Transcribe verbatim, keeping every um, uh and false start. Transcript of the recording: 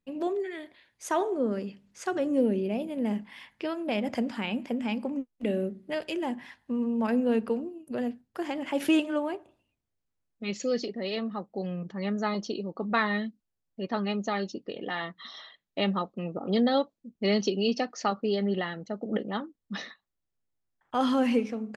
bốn sáu người, sáu bảy người gì đấy, nên là cái vấn đề đó thỉnh thoảng thỉnh thoảng cũng được. Nó ý là ừm, mọi người cũng gọi là có thể là thay phiên luôn ấy. Ngày xưa chị thấy em học cùng thằng em trai chị hồi cấp ba ấy. Thấy thằng em trai chị kể là em học giỏi nhất lớp. Thế nên chị nghĩ chắc sau khi em đi làm chắc cũng đỉnh lắm. Ôi không,